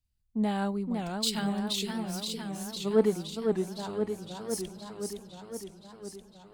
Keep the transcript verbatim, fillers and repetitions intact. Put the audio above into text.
Now we want now to challenge the validity, validity, validity, validity, validity, validity, validity.